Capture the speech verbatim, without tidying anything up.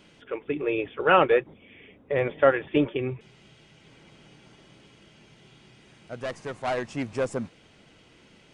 completely surrounded and started sinking. A Dexter Fire Chief Justin